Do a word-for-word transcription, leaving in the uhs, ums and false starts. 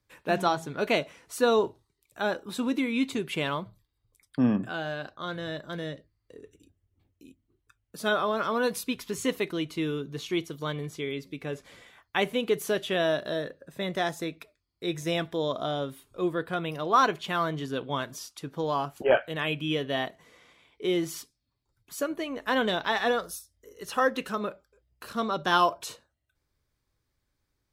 That's awesome. Okay, so uh, so with your YouTube channel, mm. uh, on a on a, so I want I want to speak specifically to the Streets of London series because I think it's such a, a fantastic example of overcoming a lot of challenges at once to pull off yeah. an idea that is something I don't know. I, I don't. It's hard to come come about